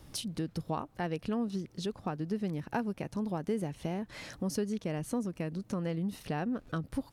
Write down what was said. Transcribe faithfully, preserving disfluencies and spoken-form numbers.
études de droit, avec l'envie, je crois, de devenir avocate en droit des affaires. On se dit qu'elle a sans aucun doute en elle une flamme, un, pour,